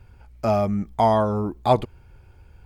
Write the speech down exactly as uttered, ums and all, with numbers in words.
um, are out